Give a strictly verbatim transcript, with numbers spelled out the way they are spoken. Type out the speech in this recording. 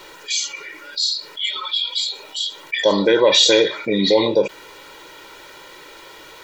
També va ser un bon defensor.